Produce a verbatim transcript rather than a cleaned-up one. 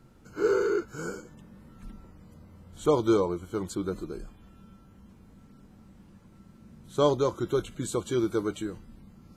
Sors dehors, il faut faire une Seudat Hodaya. Sors dehors que toi tu puisses sortir de ta voiture.